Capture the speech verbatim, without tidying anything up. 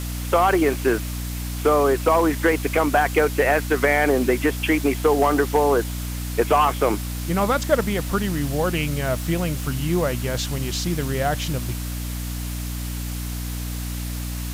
audiences. So it's always great to come back out to Estevan, and they just treat me so wonderful. It's it's awesome. You know, that's got to be a pretty rewarding uh, feeling for you, I guess, when you see the reaction of the